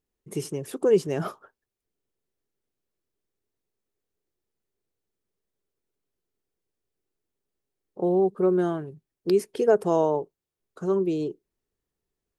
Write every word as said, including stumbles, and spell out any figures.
드시네요. 술꾼이시네요. 오, 그러면 위스키가 더 가성비